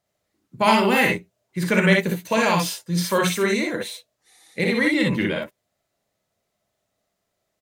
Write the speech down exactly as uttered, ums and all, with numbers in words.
By the way, he's going to make the playoffs these first three years. Andy Reid didn't do that.